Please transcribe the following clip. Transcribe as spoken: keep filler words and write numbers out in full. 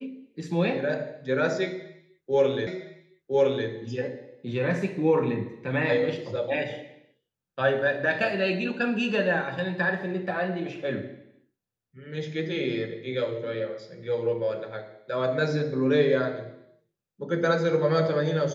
اسمه ايه؟ جراسيك وورلد وورلد جراسيك وورلد. تمام. أيوة قشطه ماشي. طيب ده ك... ده يجي له كام جيجا ده؟ عشان انت عارف النت عندي مش حلو. مش كتير، جيجا وشويه مثلا، جيجا وربع ولا حاجه. لو هتنزل بلوراي يعني ممكن تنزل أربعمية وتمانين او